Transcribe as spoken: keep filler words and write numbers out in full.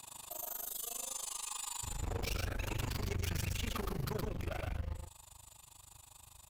Poszedł przez dziką dżunglę.